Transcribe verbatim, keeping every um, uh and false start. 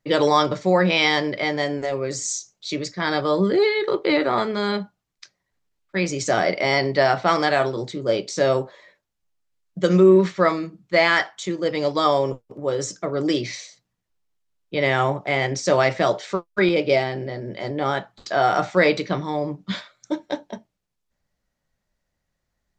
we got along beforehand, and then there was, she was kind of a little bit on the crazy side, and uh, found that out a little too late. So the move from that to living alone was a relief, you know, and so I felt free again and, and not uh, afraid to come home.